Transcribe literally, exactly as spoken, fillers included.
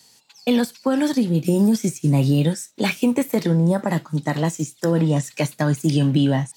En los pueblos ribereños y cienagueros, la gente se reunía para contar las historias que hasta hoy siguen vivas.